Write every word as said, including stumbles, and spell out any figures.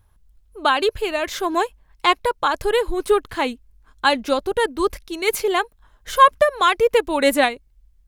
বাড়ি ফেরার সময় একটা পাথরে হোঁচট খাই আর যতটা দুধ কিনেছিলাম সবটা মাটিতে পড়ে যায়।